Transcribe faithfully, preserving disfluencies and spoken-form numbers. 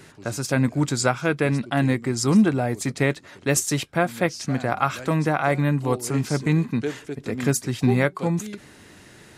Das ist eine gute Sache, denn eine gesunde Laizität lässt sich perfekt mit der Achtung der eigenen Wurzeln verbinden, mit der christlichen Herkunft